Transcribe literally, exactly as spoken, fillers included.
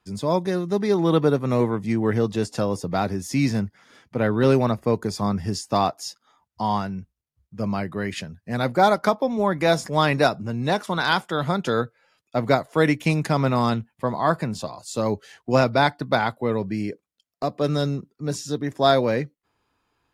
And so I'll give, there'll be a little bit of an overview where he'll just tell us about his season, but I really want to focus on his thoughts on the migration. And I've got a couple more guests lined up. The next one after Hunter, I've got Freddie King coming on from Arkansas. So we'll have back to back where it'll be up in the Mississippi Flyway